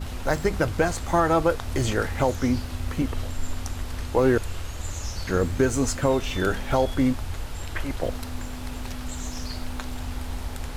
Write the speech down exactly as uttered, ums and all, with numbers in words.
I think the best part of it is you're helping people. Whether you're, you're a business coach, you're helping people.